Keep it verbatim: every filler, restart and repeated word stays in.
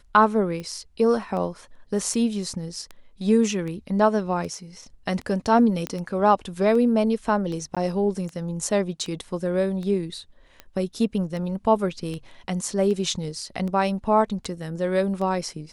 avarice, ill health, lasciviousness, usury, and other vices, and contaminate and corrupt very many families by holding them in servitude for their own use, by keeping them in poverty and slavishness, and by imparting to them their own vices.